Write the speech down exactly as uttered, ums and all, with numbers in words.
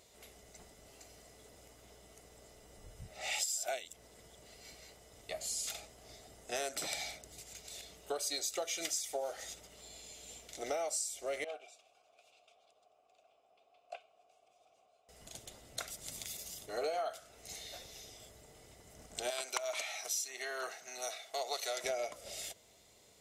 Sight. Yes. And of course the instructions for the mouse right here. There they are. And uh, let's see here. Oh look, I got a